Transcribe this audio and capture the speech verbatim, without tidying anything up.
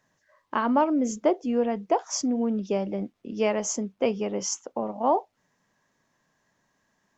Ɛmer Mezdad yura ddeqs n wungalen, gar-asen Tagrest Urɣu,